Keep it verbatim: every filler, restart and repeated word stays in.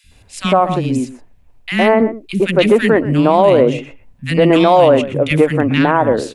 Socrates. And if a different knowledge, then a knowledge of different matters.